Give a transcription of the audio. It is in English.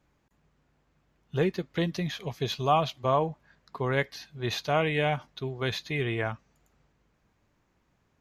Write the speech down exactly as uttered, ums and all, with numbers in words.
Later printings of his last bow correct "Wistaria" to "Westeria".